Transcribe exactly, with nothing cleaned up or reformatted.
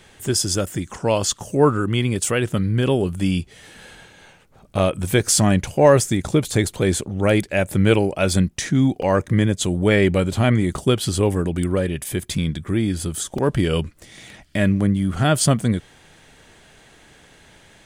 This is at the cross quarter, meaning it's right in the middle of the uh, the fixed sign Taurus. The eclipse takes place right at the middle, as in two arc minutes away. By the time the eclipse is over, it'll be right at fifteen degrees of Scorpio. And when you have something